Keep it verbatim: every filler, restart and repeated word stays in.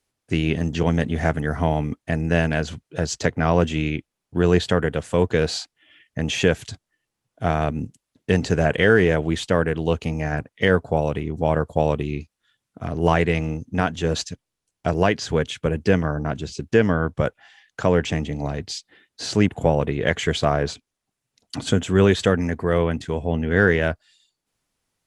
the enjoyment you have in your home. And then as as technology really started to focus and shift um, into that area, we started looking at air quality, water quality, uh, lighting, not just a light switch, but a dimmer, not just a dimmer, but color changing lights, sleep quality, exercise. So it's really starting to grow into a whole new area.